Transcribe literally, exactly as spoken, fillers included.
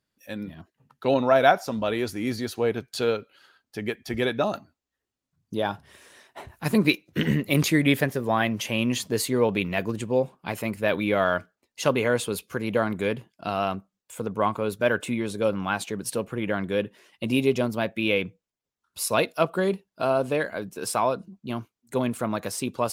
and yeah. going right at somebody is the easiest way to, to, to get, to get it done. Yeah. I think the interior defensive line change this year will be negligible. I think that we are, Shelby Harris was pretty darn good uh, for the Broncos, better two years ago than last year, but still pretty darn good. And D J Jones might be a slight upgrade uh, there, a solid, you know, going from like a C plus